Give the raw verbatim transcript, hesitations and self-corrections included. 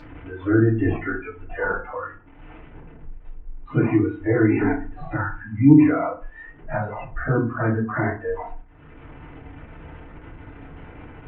deserted district of the territory. So he was very happy to start a new job at a superb private practice